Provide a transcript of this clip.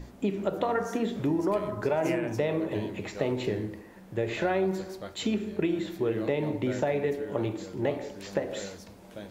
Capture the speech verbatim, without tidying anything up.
If authorities do not grant them an extension, the shrine's chief priest will then decide on its next steps.